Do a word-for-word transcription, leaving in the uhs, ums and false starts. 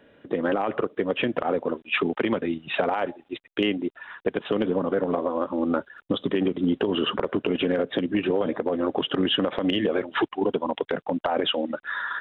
tema. E l'altro tema centrale è quello che dicevo prima, dei salari, degli stipendi. Le persone devono avere un, un, uno stipendio dignitoso, soprattutto le generazioni più giovani che vogliono costruirsi una famiglia, avere un futuro, devono poter contare su un,